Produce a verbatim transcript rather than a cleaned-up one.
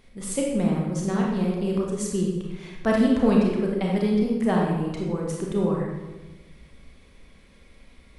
The sick man was not yet able to speak, but he pointed with evident anxiety towards the door.